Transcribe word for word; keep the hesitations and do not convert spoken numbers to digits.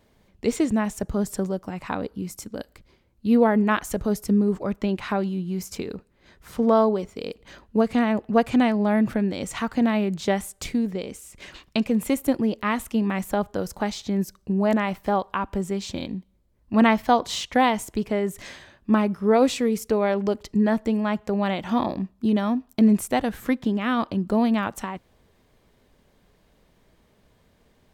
This is not supposed to look like how it used to look. You are not supposed to move or think how you used to. Flow with it. What can I, what can I learn from this? How can I adjust to this? And consistently asking myself those questions when I felt opposition, when I felt stress because my grocery store looked nothing like the one at home, you know? And instead of freaking out and going outside,